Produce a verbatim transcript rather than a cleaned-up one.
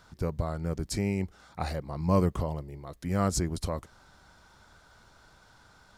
up by another team. I had my mother calling me. My fiance was talking.